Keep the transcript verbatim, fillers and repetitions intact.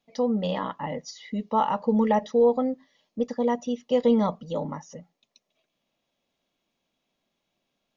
mehr als Hyperakkumulatoren mit relativ geringer Biomasse.